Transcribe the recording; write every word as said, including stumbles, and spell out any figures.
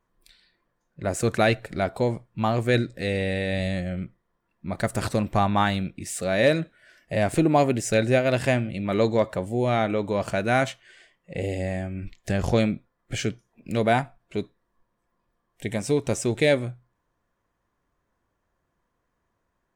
לעשות לייק, לעקוב, מרוול, אה, מקף תחתון פעמיים ישראל, אה, אפילו מרוול ישראל זה יראה לכם, עם הלוגו הקבוע, הלוגו החדש, אה, אתם יכולים פשוט, לא בעיה, פשוט תיכנסו, תעשו עוקב,